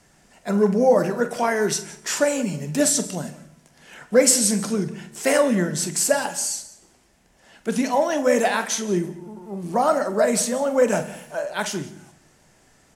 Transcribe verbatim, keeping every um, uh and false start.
And reward, it requires training and discipline. Races include failure and success. But the only way to actually run a race, the only way to actually